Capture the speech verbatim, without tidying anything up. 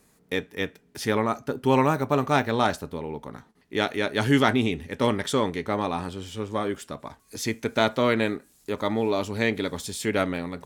Et, et, siellä on, tuolla on aika paljon kaikenlaista tuolla ulkona. Ja, ja, ja hyvä niin, että onneksi onkin. Kamalaahan se, se olisi vain yksi tapa. Sitten tämä toinen, joka mulla osui henkilökohtaisesti sydämeen, on